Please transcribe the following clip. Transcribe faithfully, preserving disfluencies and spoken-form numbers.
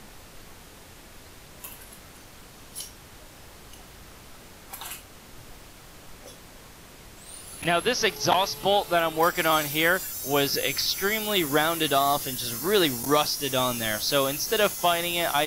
Now this exhaust bolt that I'm working on here was extremely rounded off and just really rusted on there. So instead of fighting it, I